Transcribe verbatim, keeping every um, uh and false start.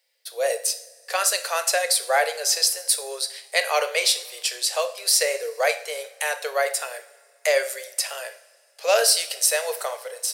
Sweats. Constant Contact's writing assistant tools and automation features help you say the right thing at the right time, every time. Plus, you can send with confidence.